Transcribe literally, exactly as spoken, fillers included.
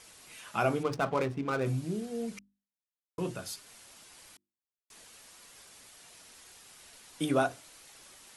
Ahora mismo está por encima de muchas rutas. Y va,